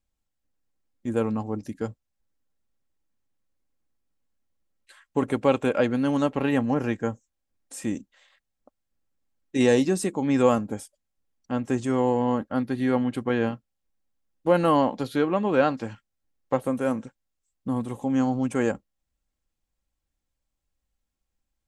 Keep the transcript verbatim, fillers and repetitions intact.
y dar unas vuelticas. Porque aparte, ahí venden una parrilla muy rica. Sí. Y ahí yo sí he comido antes. Antes yo, antes yo iba mucho para allá. Bueno, te estoy hablando de antes, bastante antes. Nosotros comíamos mucho allá.